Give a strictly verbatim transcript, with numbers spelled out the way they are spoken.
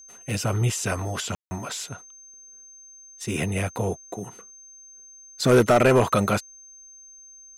Ei saa missään muussa hommassa. Siihen jää koukkuun. Soitetaan Revohkan kanssa